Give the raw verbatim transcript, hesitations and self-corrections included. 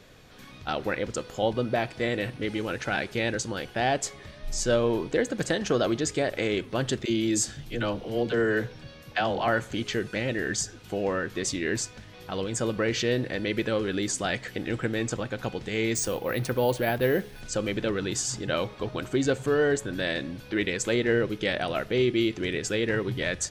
uh, weren't able to pull them back then, and maybe you want to try again or something like that. So there's the potential that we just get a bunch of these, you know, older L R featured banners for this year's Halloween celebration, and maybe they'll release like in increments of like a couple days, so or intervals rather. So maybe they'll release, you know, Goku and Frieza first, and then three days later we get L R Baby, three days later we get